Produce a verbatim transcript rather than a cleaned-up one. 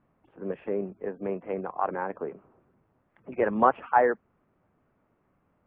so the machine is maintained automatically. You get a much higher